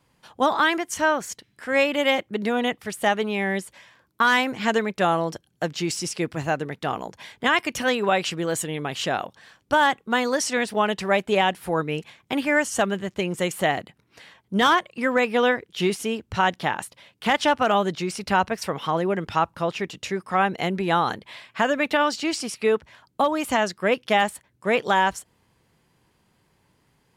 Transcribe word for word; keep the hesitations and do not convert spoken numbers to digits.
Well, I'm its host. Created it, been doing it for seven years. I'm Heather McDonald of Juicy Scoop with Heather McDonald. Now, I could tell you why you should be listening to my show, but my listeners wanted to write the ad for me, and here are some of the things they said. Not your regular Juicy podcast. Catch up on all the juicy topics from Hollywood and pop culture to true crime and beyond. Heather McDonald's Juicy Scoop always has great guests, great laughs,